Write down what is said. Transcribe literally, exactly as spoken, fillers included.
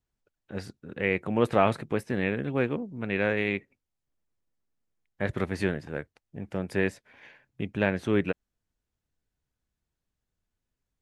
Es, eh, como los trabajos que puedes tener en el juego, manera de las profesiones, exacto. Entonces, mi plan es subirla.